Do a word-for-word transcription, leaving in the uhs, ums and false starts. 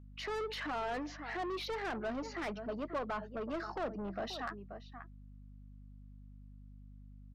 چون چارلز همیشه همراه سگ‌های با وفای خود میباشد.